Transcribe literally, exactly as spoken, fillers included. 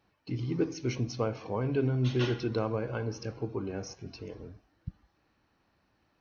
Die Liebe zwischen zwei Freundinnen bildete dabei eines der populärsten Themen.